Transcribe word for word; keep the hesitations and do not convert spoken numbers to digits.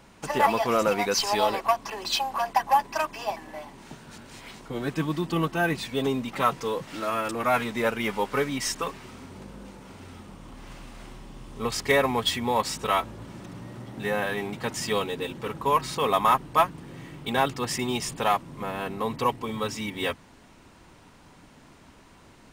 Partiamo con la navigazione. Alle quattro e cinquantaquattro p m. Come avete potuto notare ci viene indicato l'orario di arrivo previsto. Lo schermo ci mostra l'indicazione del percorso, la mappa. In alto a sinistra, eh, non troppo invasivi,